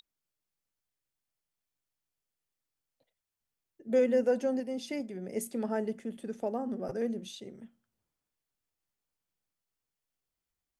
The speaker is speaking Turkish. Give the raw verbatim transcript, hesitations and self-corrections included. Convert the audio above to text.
Böyle racon dediğin şey gibi mi? Eski mahalle kültürü falan mı var? Öyle bir şey mi?